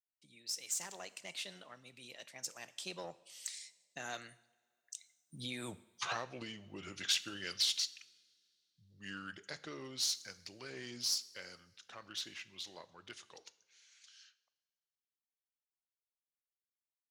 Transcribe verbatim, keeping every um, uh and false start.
to use a satellite connection or maybe a transatlantic cable. Um, you probably would have experienced weird echoes and delays, and conversation was a lot more difficult.